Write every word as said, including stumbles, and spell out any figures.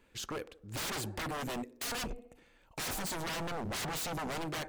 script. That is bigger than any offensive lineman, wide receiver, running back,